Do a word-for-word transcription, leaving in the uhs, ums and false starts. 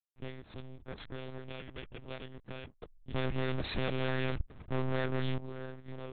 Maybe some that's where now you make them letting you pay. You know, here in the Seattle area, or wherever you were, you know.